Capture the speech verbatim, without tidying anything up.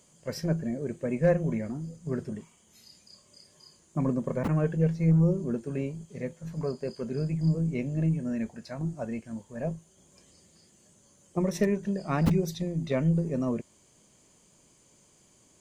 പ്രശ്നത്തിന് ഒരു പരിഹാരം കൂടിയാണ് വെളുത്തുള്ളി. നമ്മളിന്ന് പ്രധാനമായിട്ട് ചർച്ച ചെയ്യുന്നത് വെളുത്തുള്ളി രക്തസമ്മർദ്ദത്തെ പ്രതിരോധിക്കുന്നത് എങ്ങനെ എന്നതിനെക്കുറിച്ചാണ്. അതിലേക്ക് നമുക്ക് വരാം. നമ്മുടെ ശരീരത്തിൽ ആൻറ്റിയോക്സിഡന്റ് രണ്ട് എന്ന ഒരു